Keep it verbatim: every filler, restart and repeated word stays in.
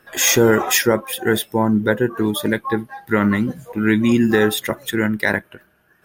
Shrubs respond better to selective pruning to reveal their structure and character.